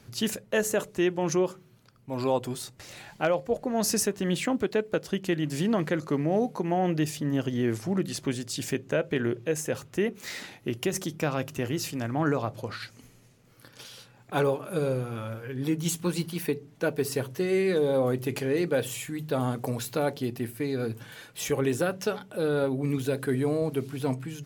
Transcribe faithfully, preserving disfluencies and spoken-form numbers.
Tif S R T, bonjour. Bonjour à tous. Alors pour commencer cette émission, peut-être Patrick et Litvin, en quelques mots, comment définiriez-vous le dispositif étape et le S R T et qu'est-ce qui caractérise finalement leur approche ? Alors, euh, les dispositifs étape S R T euh, ont été créés bah, suite à un constat qui a été fait euh, sur les A T, euh, où nous accueillons de plus en plus